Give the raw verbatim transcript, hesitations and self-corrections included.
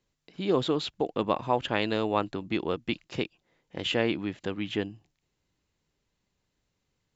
he also spoke about how China wants to build a big cake and share it with the region